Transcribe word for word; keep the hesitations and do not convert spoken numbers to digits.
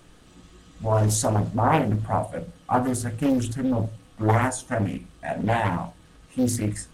One son of mine, the prophet, others accused him of blasphemy, and now he seeks